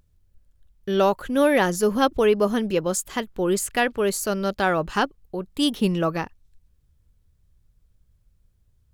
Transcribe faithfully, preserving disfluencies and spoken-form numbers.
লক্ষ্ণৌৰ ৰাজহুৱা পৰিবহণ ব্যৱস্থাত পৰিষ্কাৰ পৰিচ্ছন্নতাৰ অভাৱ অতি ঘিণ লগা।